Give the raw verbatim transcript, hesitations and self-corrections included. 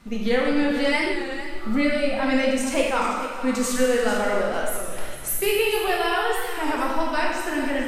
The year we moved in, really, I mean, they just take off. We just really love our willows. Speaking of willows, I have a whole bunch that I'm going to